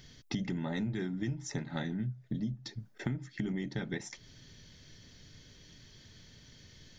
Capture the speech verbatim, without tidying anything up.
Die Gemeinde Wintzenheim liegt fünf Kilometer westlich.